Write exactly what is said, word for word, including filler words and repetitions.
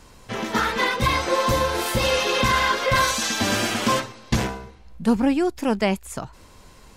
Dobro jutro, deco.